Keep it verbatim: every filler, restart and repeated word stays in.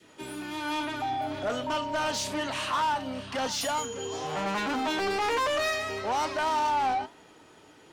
الملناش في الحال كشمس ولا